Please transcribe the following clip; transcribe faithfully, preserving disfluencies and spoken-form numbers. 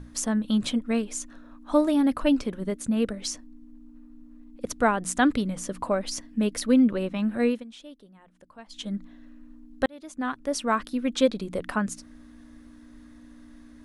some ancient race, wholly unacquainted with its neighbors. Its broad stumpiness, of course, makes wind-waving or even shaking out of the question, but it is not this rocky rigidity that constitutes